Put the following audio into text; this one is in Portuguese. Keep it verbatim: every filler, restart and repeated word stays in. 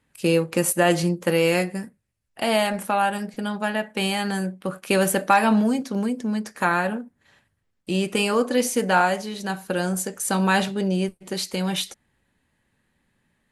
que o que a cidade entrega. É, me falaram que não vale a pena, porque você paga muito, muito, muito caro. E tem outras cidades na França que são mais bonitas, tem uma